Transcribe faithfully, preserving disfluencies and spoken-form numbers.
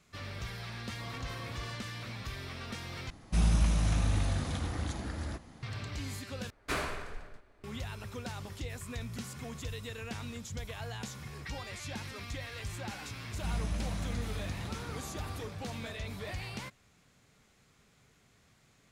Lábak, ez nem diszkó, gyere, gyere rám, nincs megállás. Van egy sátram, kell egy szállás. Zárok porton ülve, a sátorban merengve.